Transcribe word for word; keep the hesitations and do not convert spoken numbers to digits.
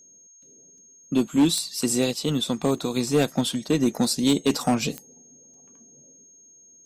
De plus, ces héritiers ne sont pas autorisés à consulter des conseillers étrangers.